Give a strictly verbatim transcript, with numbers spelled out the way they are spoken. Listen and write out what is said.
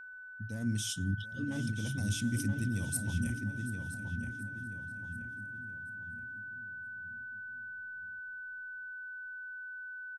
ده مش مش ده المنطق اللي احنا عايشين بيه في الدنيا اصلا يعني.